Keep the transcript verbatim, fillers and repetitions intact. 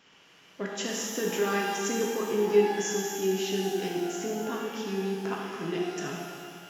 Rochester Drive, Singapore Indian Association and Simpang Kiri Park Connector.